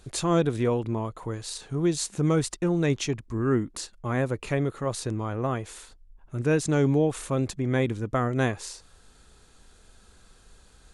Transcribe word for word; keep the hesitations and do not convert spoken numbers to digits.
Tired of the old Marquis, who is the most ill-natured brute I ever came across in my life, and there's no more fun to be made of the Baroness.